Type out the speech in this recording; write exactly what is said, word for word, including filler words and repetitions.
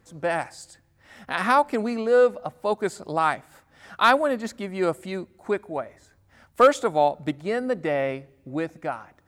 best. How can we live a focused life? I want to just give you a few quick ways. First of all, begin the day with God.